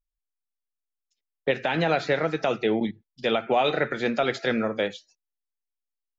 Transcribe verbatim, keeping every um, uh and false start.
Pertany a la serra de Talteüll, de la qual representa l'extrem nord-est.